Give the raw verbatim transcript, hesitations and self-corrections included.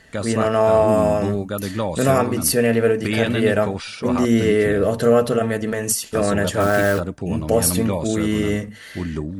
quindi non ho, non ho ambizioni a livello di carriera, quindi ho trovato la mia dimensione, cioè un posto in cui